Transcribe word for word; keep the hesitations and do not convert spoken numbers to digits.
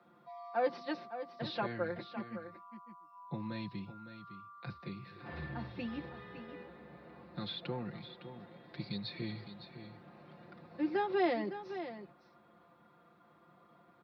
Or it's just or it's a shopper, a shopper. Or maybe, or maybe a thief. A thief, a thief. Our story, story begins here. Begins here. I love it. I love it.